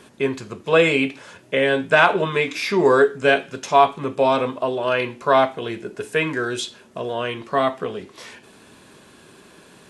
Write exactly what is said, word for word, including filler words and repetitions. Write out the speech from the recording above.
into the blade, and that will make sure that the top and the bottom align properly, that the fingers align properly.